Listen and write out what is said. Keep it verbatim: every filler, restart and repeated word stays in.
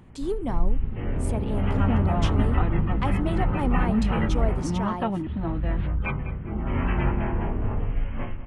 Do you know, said Anne confidentially, I've made up my mind to enjoy this drive.